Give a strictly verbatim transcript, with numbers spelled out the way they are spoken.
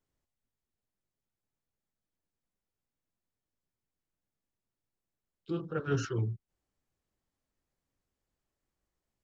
Tudo para ver o show.